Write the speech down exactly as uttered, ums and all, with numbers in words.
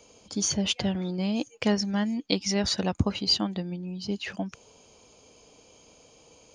L'apprentissage terminé, Kazman exerce la profession de menuisier durant plusieurs années.